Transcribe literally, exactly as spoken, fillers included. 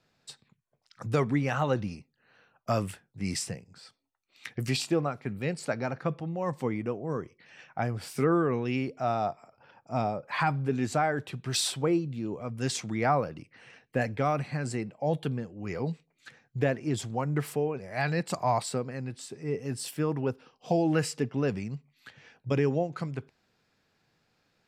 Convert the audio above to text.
the reality of these things. If you're still not convinced, I got a couple more for you. Don't worry. I thoroughly uh, uh, have the desire to persuade you of this reality, that God has an ultimate will that is wonderful and it's awesome and it's it's filled with holistic living, but it won't come to